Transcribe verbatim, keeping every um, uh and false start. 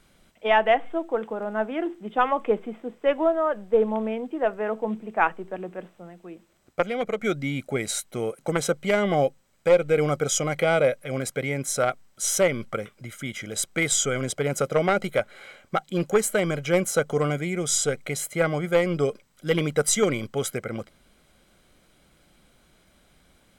E adesso col coronavirus diciamo che si susseguono dei momenti davvero complicati per le persone qui. Parliamo proprio di questo. Come sappiamo, perdere una persona cara è un'esperienza sempre difficile, spesso è un'esperienza traumatica, ma in questa emergenza coronavirus che stiamo vivendo, le limitazioni imposte per motivi